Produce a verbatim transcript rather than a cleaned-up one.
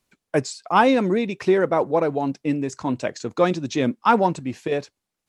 it's, I am really clear about what I want in this context of going to the gym. I want to be fit.